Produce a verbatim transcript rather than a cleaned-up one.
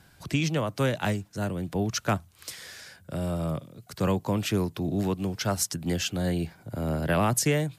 týždňov a to je aj zároveň poučka, ktorou končil tú úvodnú časť dnešnej relácie.